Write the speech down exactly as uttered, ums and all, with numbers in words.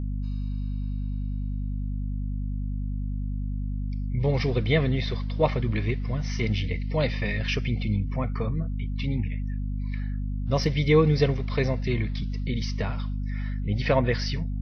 Bonjour et bienvenue sur w w w point c n j l e d point f r, shopping tuning point com et tuning L E D. Dans cette vidéo, nous allons vous présenter le kit Elistar, les différentes versions,